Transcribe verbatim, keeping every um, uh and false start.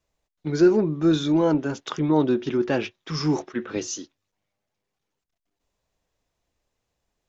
Nous avons besoin d'instruments de pilotage toujours plus précis.